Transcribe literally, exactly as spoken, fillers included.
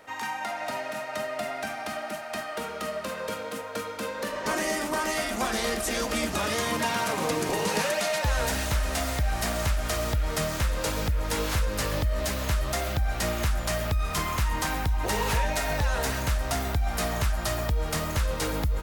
Running, running, running till we running out. Oh, yeah.